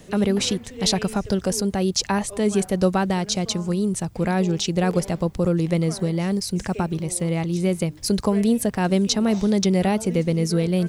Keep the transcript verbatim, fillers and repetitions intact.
Am reușit, așa că faptul că sunt aici astăzi este dovada a ceea ce voința, curajul și dragostea poporului venezuelan sunt capabile să realizeze. Sunt convinsă că avem cea mai bună generație de venezueleni